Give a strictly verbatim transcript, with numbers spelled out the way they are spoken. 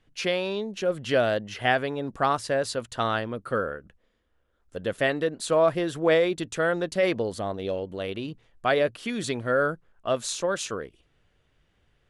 change of judge having in process of time occurred. The defendant saw his way to turn the tables on the old lady by accusing her of sorcery.